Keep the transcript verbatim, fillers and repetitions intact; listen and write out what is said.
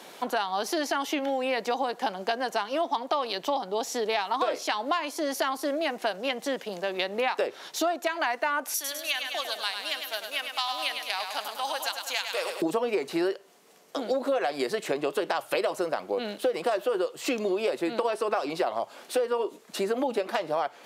涨，而事实上畜牧业就会可能跟着涨，因为黄豆也做很多饲料，然后小麦事实上是面粉、面制品的原料，对，所以将来大家吃面或者买面粉、面包、面条，可能都会涨价。对，补充一点，其实。 乌克兰也是全球最大肥料生产国，嗯、所以你看，所有的畜牧业其实都会受到影响哈。所以说，其实目前看起来，